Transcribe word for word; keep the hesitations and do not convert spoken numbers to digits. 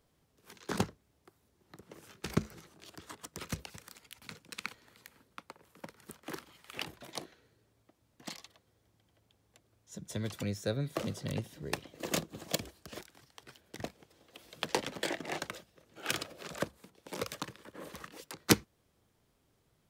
September twenty-seventh, nineteen ninety-three.